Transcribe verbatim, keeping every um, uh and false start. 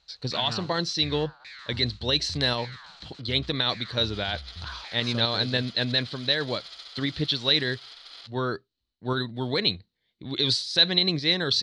Because Austin Barnes single against Blake Snell, yanked him out because of that. And, you so know, crazy. and then and then from there, what, three pitches later, we're, we're, we're winning. It was seven innings in or